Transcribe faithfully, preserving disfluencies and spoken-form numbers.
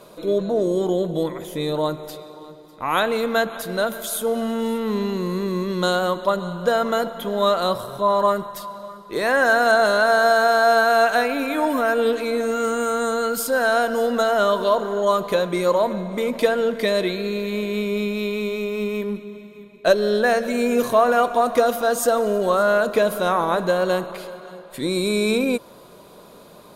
القبور بعثرت علمت نفس ما قدمت وأخرت يا أيها الإنسان ما غرك بربك الكريم الذي خلقك فسواك فعدلك في